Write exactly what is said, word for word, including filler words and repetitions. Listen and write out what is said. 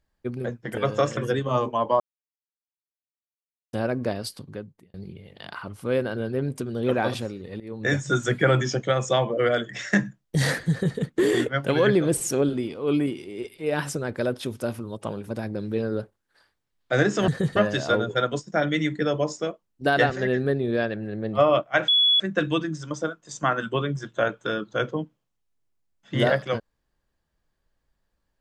جبنة. انت جربت اصلا غريبه مع بعض؟ هرجع يا اسطى بجد، يعني حرفيا انا نمت من غير عشاء خلاص، ال- اليوم ده. انسى الذاكره دي، شكلها صعب قوي عليك. طب الميموري دي قول لي خلاص. بس، قول لي قول لي ايه احسن اكلات شفتها في المطعم اللي فتح جنبنا ده؟ انا لسه ما رحتش، انا او فانا بصيت على المنيو كده بصه. لا يعني لا، من فاكر. المنيو يعني، من المنيو. اه عارف. انت البودنجز مثلا، تسمع عن البودنجز بتاعت بتاعتهم؟ في لا. اكله